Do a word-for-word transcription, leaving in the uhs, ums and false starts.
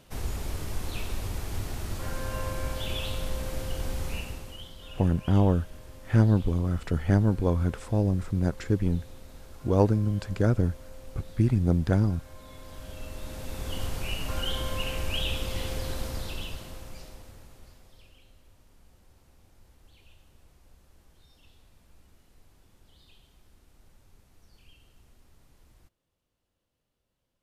For an hour, hammer blow after hammer blow had fallen from that tribune, welding them together, but beating them down.